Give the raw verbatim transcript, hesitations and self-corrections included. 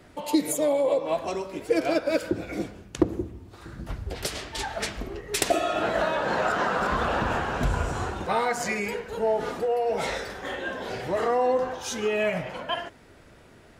Rokico! Mapa Rokico, ja? Pazi, kopo, vrocie.